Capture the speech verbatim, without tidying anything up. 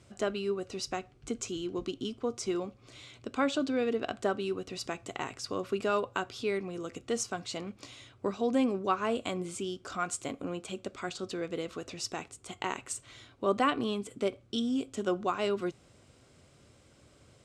w with respect to t will be equal to the partial derivative of w with respect to x. Well, if we go up here and we look at this function, we're holding y and z constant when we take the partial derivative with respect to x. Well, that means that e to the y over